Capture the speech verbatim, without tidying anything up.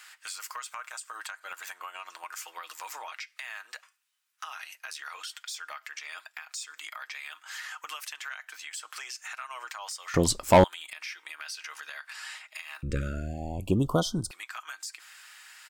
This is, of course, a podcast where we talk about everything going on in the wonderful world of Overwatch. And I, as your host, Sir Doctor J M, at Sir D R J M, would love to interact with you. So please head on over to all socials, follow me, and shoot me a message over there. And uh, give me questions, give me comments. Give